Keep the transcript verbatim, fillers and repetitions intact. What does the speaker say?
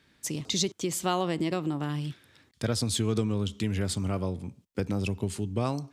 čiže tie svalové nerovnováhy. Teraz som si uvedomil, že tým, že ja som hrával pätnásť rokov futbal,